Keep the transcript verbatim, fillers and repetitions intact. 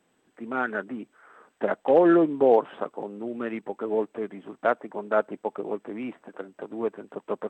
settimana di tracollo in borsa con numeri poche volte risultati, con dati poche volte viste, trentadue trentotto per